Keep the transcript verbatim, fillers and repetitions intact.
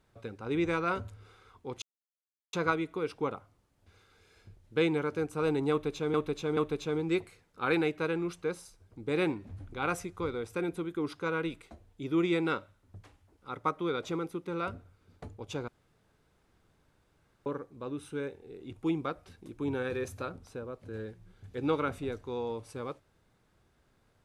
Adibidea da, Otsagabiko eskuara. Behin erretentza den Einaute haren aitaren ustez, beren garaziko edo esterentzubiko euskararik iduriena harpatu edo atxeman zutela, Otsagabi. Hor baduzue ipuin bat, ipuina ere ez da, zea bat, etnografiako zea bat,